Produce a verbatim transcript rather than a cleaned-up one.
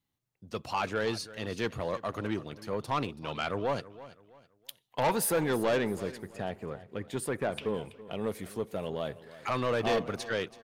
the Padres and A J Preller are going to be linked to Ohtani no matter what. All of a sudden, your lighting is like spectacular, like just like that. Boom! I don't know if you flipped on a light. I don't know what I did, um, but it's great.